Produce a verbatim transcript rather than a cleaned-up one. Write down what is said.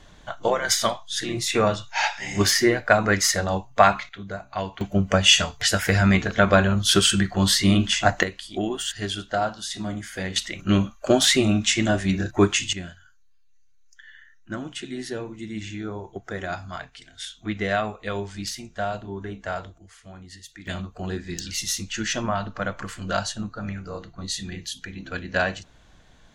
A oração silenciosa. Você acaba de selar o pacto da autocompaixão. Esta ferramenta trabalha no seu subconsciente até que os resultados se manifestem no consciente e na vida cotidiana. Não utilize ao dirigir ou operar máquinas. O ideal é ouvir sentado ou deitado com fones, respirando com leveza. E se sentiu chamado para aprofundar-se no caminho do autoconhecimento e espiritualidade,